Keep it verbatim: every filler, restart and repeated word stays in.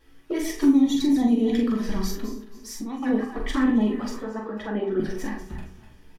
Jest to mężczyzna niewielkiego wzrostu, smagły, o czarnej, ostro zakończonej bluzce.